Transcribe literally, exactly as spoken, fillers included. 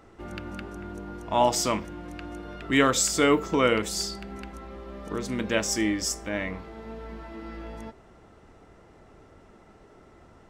Awesome. We are so close. Where's Madesi's thing?